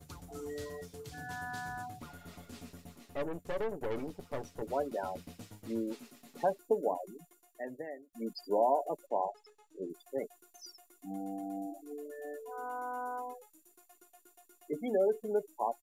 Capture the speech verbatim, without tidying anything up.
And instead of waiting to place the one down, you press the one, and then you draw across three strings. If you notice in the top